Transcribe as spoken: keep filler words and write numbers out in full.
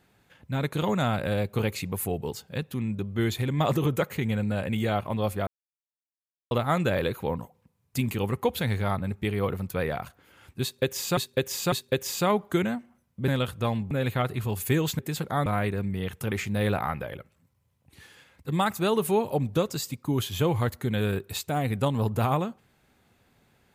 Na de corona-correctie bijvoorbeeld, hè, toen de beurs helemaal door het dak ging in een, in een jaar, anderhalf jaar, de aandelen gewoon tien keer over de kop zijn gegaan in een periode van twee jaar. Dus het zou, het zou, het zou kunnen, sneller dan aandelen gaat in ieder geval veel sneller. Dit soort aandelen, meer traditionele aandelen. Dat maakt wel ervoor, omdat dus die koersen zo hard kunnen stijgen dan wel dalen,